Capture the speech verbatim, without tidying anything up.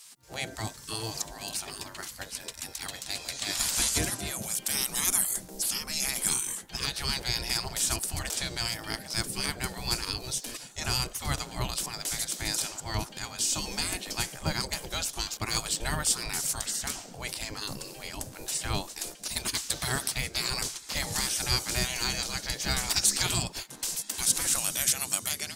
We broke all the rules and all the reference and, and everything we did. The interview with Dan Rather, Sammy Hagar. I joined Van Halen. We sold forty-two million records, have five number one albums, you know, on tour the world as one of the biggest bands in the world. It was so magic. Like, look, I'm getting goosebumps, but I was nervous on that first show. We came out and we opened the show, and they knocked the barricade down and came rushing up, and Eddie and I just looked at each other, let's go. A special edition of the Big Interview.